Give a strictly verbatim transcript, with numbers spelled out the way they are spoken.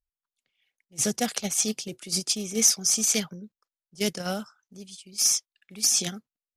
Les auteurs classiques les plus utilisés sont Cicéron, Diodore, Livius, Lucien.